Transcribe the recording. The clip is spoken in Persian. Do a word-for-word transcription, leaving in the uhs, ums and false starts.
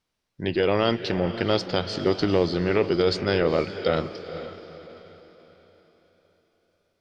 نگرانند که ممکن است تحصیلات لازمه را به دست نیاورند.